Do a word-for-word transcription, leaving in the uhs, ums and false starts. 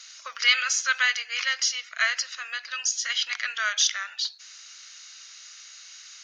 Problem ist dabei die relativ alte Vermittlungstechnik in Deutschland.